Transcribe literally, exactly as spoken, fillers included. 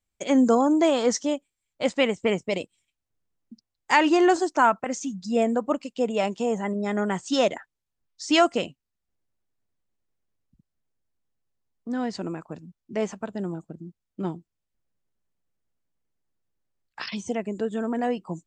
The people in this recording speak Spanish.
¿En dónde? Es que, espere, espere, espere. Alguien los estaba persiguiendo porque querían que esa niña no naciera. ¿Sí o qué? No, eso no me acuerdo. De esa parte no me acuerdo. No. Ay, ¿será que entonces yo no me la vi